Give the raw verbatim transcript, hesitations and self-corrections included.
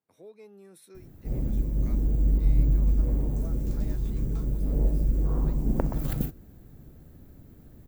方言ニュースいってみましょうか。えー、今日の担当は林加穂さんです。はい、こんにちは。